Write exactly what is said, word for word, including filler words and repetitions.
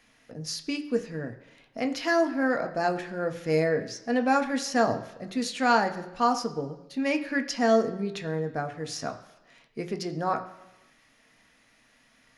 and speak with her, and tell her about her affairs and about herself, and to strive, if possible, to make her tell in return about herself, if it did not